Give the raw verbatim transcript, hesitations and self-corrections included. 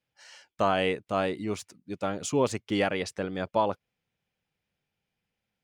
tai, tai just jotain suosikkijärjestelmiä palkkaa.